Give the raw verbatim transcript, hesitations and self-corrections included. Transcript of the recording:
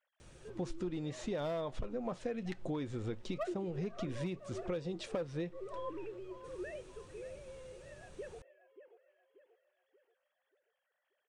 postura inicial, fazer uma série de coisas aqui que são requisitos para a gente fazer